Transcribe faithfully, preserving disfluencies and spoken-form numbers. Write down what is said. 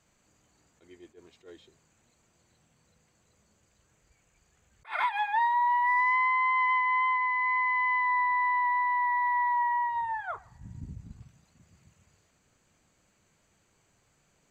I'll give you a demonstration.